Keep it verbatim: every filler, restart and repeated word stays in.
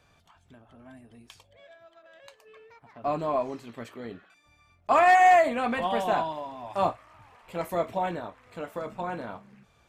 I've never heard of any of these. Oh no, I wanted to press green. Oh hey! No, I meant to press that. Oh, can I throw a pie now? Can I throw a pie now?